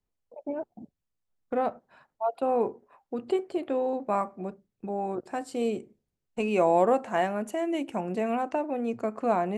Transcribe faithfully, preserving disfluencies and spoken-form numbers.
그래 그러 맞아. 오티티도 막 뭐 뭐 사실 되게 여러 다양한 채널이 경쟁을 하다 보니까 그 안에